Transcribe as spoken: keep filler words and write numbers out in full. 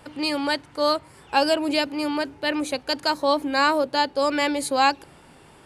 अपनी उम्मत को अगर मुझे अपनी उम्मत पर मुशक्क़त का खौफ ना होता तो मैं मिसवाक